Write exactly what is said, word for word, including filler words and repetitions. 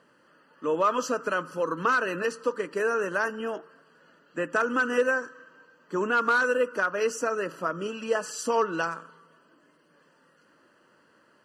lo vamos a transformar en esto que queda del año de tal manera que una madre cabeza de familia sola